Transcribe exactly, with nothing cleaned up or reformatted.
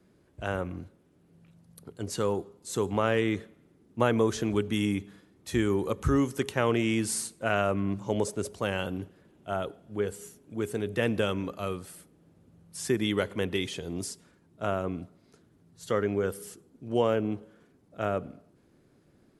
Um, and so, so my my motion would be to approve the county's um, homelessness plan uh, with with an addendum of city recommendations, um, starting with one. Uh,